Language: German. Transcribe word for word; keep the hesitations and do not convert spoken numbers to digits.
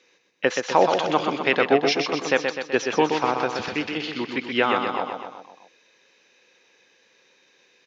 Es taucht noch im pädagogischen Konzept des Turnvaters Friedrich Ludwig Jahn auf.